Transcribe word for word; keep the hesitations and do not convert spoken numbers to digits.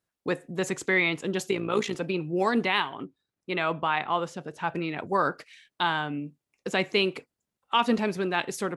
with this experience and just the emotions of being worn down, you know, by all the stuff that's happening at work. Um, is I think oftentimes when that is sort of